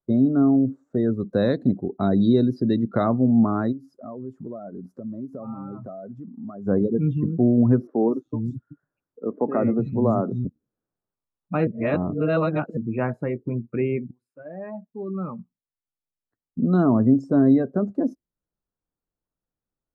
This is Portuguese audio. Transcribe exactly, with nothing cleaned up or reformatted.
Quem não fez o técnico, aí eles se dedicavam mais ao vestibular. Eles também estavam manhã e tarde, mas aí era Uhum. tipo um reforço eh, focado no Sei. vestibular. assim. Mas Ah, métodos ela ga- tipo, já saiu com o emprego certo ou não? Não, a gente saía, tanto que assim,